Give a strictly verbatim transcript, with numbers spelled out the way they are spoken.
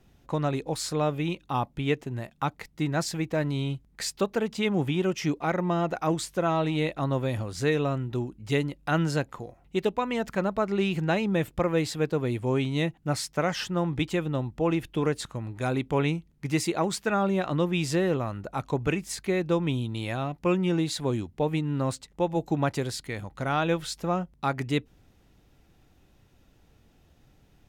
konali oslavy a pietné akty na svitaní k stotrétiemu výročiu armád Austrálie a Nového Zélandu Deň Anzacu. Je to pamiatka napadlých najmä v prvej svetovej vojne na strašnom bitevnom poli v tureckom Gallipoli, kde si Austrália a Nový Zéland ako britské domínia plnili svoju povinnosť po boku materského kráľovstva a kde